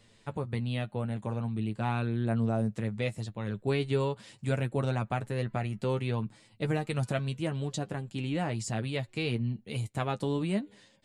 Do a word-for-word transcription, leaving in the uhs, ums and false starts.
pues venía con el cordón umbilical anudado en tres veces por el cuello. Yo recuerdo la parte del paritorio, es verdad que nos transmitían mucha tranquilidad y sabías que estaba todo bien,